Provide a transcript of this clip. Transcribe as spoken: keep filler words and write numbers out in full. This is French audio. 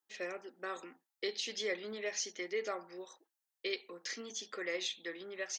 Stafford, baron, étudie à l'université d'Édimbourg et au Trinity College de l'université.